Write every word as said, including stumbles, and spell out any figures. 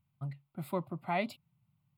before propriety